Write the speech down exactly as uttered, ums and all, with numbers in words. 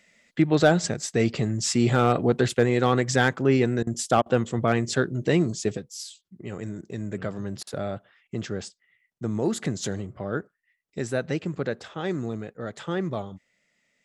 people's assets. They can see how what they're spending it on exactly, and then stop them from buying certain things if it's, you know, in in the government's uh, interest. The most concerning part is that they can put a time limit or a time bomb